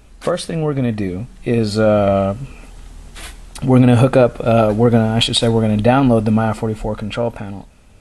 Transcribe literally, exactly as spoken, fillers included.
First thing we're going to do is uh, we're going to hook up, uh, we're going to, I should say, we're going to download the Maya forty-four control panel.